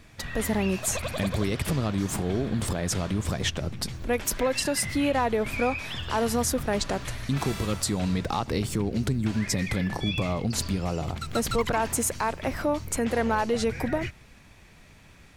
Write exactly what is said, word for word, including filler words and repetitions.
Bez hranic. Ein Projekt von Radio Froh und Freies Radio Freistadt. Projekt společnosti Radio Froh a Rozhlasu Freistadt. In Kooperation mit Art Echo und den Jugendzentren Kuba und Spirala. Ve spolupráci s Art Echo, Centrem mládeže Kuba